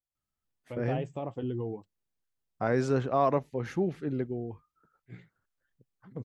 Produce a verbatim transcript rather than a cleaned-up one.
فانت فاهم. عايز تعرف ايه اللي جوه. عايز أش- اعرف واشوف إيه اللي جوه.